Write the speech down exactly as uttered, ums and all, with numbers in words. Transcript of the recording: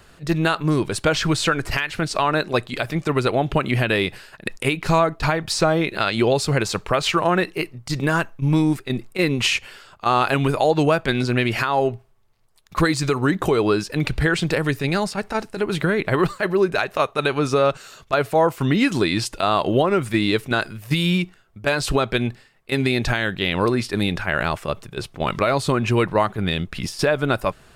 It did not move, especially with certain attachments on it. Like, I think there was at one point you had a an A C O G type sight. Uh, you also had a suppressor on it. It did not move an inch. Uh, and with all the weapons and maybe how crazy the recoil is in comparison to everything else, I thought that it was great. I really, I really, I thought that it was uh, by far, for me at least, uh, one of the, if not the best weapon in the entire game, or at least in the entire alpha up to this point. But I also enjoyed rocking the M P seven. I thought